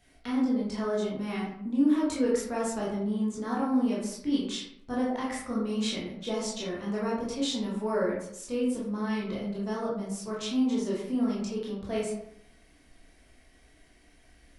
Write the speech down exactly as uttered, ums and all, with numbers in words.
And an intelligent man knew how to express by the means not only of speech, but of exclamation, gesture, and the repetition of words, states of mind and developments or changes of feeling taking place.